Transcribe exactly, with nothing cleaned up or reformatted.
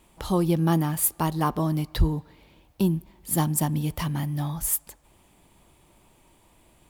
پای من است بر لبان تو، این زمزمه تمناست.